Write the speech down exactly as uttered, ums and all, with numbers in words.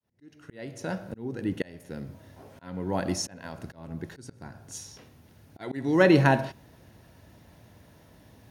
good creator and all that he gave them, and were rightly sent out of the garden because of that. Uh, we've already had